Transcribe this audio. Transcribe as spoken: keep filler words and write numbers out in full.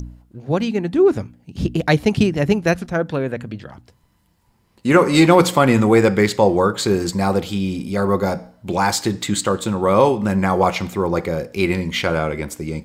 what are you going to do with him? He, I think he. I think that's the type of player that could be dropped. You know, you know what's funny in the way that baseball works is now that he Yarbrough got blasted two starts in a row, and then now watch him throw like a eight inning shutout against the Yankees.